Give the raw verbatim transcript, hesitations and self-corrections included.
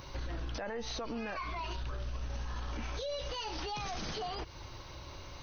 That is something that...